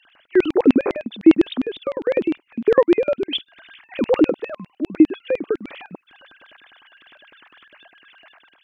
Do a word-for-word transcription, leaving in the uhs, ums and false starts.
There's one man to be dismissed already, and there will be others, and one of them will be the favored man.